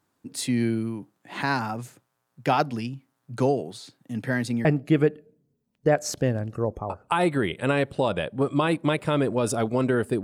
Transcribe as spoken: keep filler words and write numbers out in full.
to have godly goals in parenting your and give it that spin on girl power. I agree, and I applaud that. But my my comment was, I wonder if it